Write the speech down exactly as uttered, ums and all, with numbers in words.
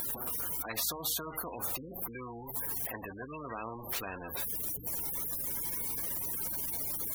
I saw a circle of deep blue and a little round planet.